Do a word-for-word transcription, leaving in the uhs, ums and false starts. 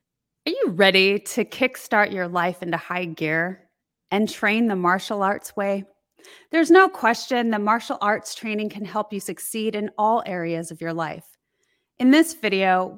Are you ready to kickstart your life into high gear and train the martial arts way? There's no question that martial arts training can help you succeed in all areas of your life. In this video,